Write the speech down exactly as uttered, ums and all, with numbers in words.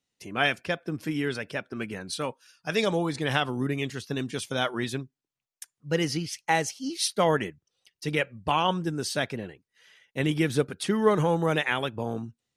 team. I have kept him for years. I kept him again. So I think I'm always going to have a rooting interest in him just for that reason. But as he, as he started to get bombed in the second inning, and he gives up a two-run home run to Alec Bohm,